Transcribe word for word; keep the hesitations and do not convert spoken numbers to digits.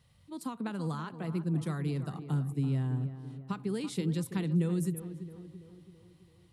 We'll talk about it a lot, but I think the majority of the of the uh, population just kind of knows it's